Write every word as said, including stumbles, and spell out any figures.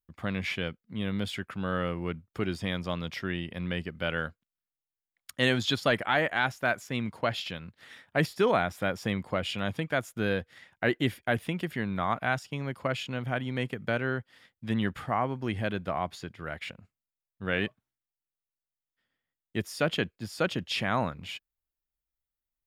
apprenticeship, you know, Mister Kimura would put his hands on the tree and make it better. And it was just like, I asked that same question. I still ask that same question. I think that's the, I, if, I think if you're not asking the question of how do you make it better, then you're probably headed the opposite direction, right? It's such a, it's such a challenge.